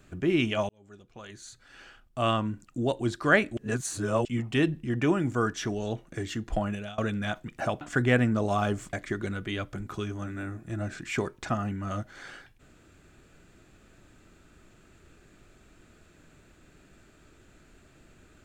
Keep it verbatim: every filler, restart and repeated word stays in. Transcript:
to be all over the place. Um, what was great is uh, you did, you're doing virtual, as you pointed out, and that helped forgetting the live act. You're going to be up in Cleveland in, in a short time. Uh,